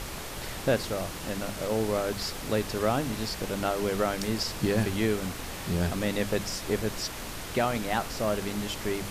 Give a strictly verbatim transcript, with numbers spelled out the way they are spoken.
That's right, and uh, all roads lead to Rome. You just got to know where Rome is yeah. for you. And yeah. I mean, if it's if it's going outside of industry